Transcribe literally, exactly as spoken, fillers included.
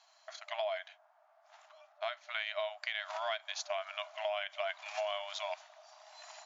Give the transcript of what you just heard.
with the glide. Hopefully I'll get it right this time and not glide like miles off.